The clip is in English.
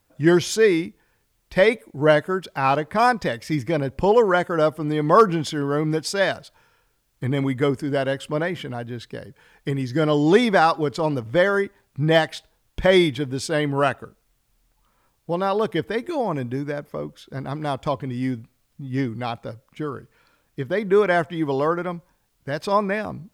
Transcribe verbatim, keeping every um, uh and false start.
Your C, take records out of context. He's going to pull a record up from the emergency room that says, and then we go through that explanation I just gave. And he's going to leave out what's on the very next page of the same record. Well, now look, if they go on and do that, folks, and I'm now talking to you, you, not the jury. If they do it after you've alerted them, that's on them.